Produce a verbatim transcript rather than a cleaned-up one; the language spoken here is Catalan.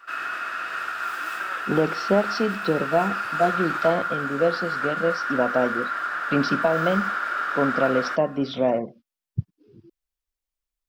L'exèrcit jordà va lluitar en diverses guerres i batalles, principalment contra l'Estat d'Israel.